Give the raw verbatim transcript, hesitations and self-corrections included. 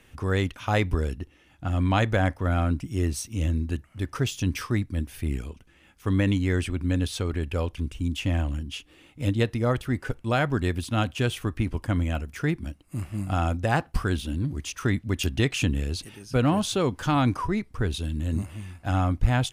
great hybrid. Uh, my background is in the, the Christian treatment field. For many years with Minnesota Adult and Teen Challenge. And yet the R three Collaborative is not just for people coming out of treatment. Mm-hmm. Uh, that prison, which treat, which addiction is, is but also concrete prison. And mm-hmm. um, Pastor